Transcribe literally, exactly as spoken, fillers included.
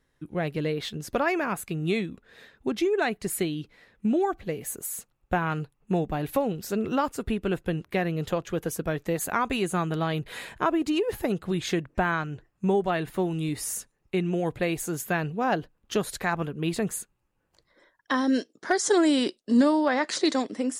regulations. But I'm asking you, would you like to see more places ban mobile phones? And lots of people have been getting in touch with us about this. Abby is on the line. Abby, do you think we should ban mobile phone use in more places than, well, just cabinet meetings? Um, personally, no, I actually don't think